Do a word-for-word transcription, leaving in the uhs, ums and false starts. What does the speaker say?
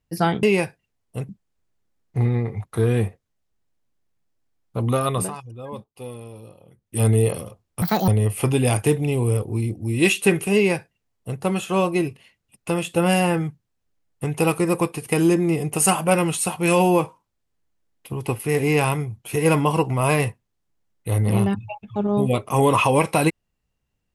ديزاين. هي. امم اوكي. طب لا، انا بس صاحبي دوت آه، يعني آه، يعني فضل يعاتبني و- وي- ويشتم فيا. انت مش راجل، انت مش تمام، انت لو كده كنت تكلمني، انت صاحبي انا مش صاحبي هو. قلت له طب فيها ايه يا عم، في ايه لما اخرج معاه يعني؟ يا لا، حرام. هو هو انا حورت عليك؟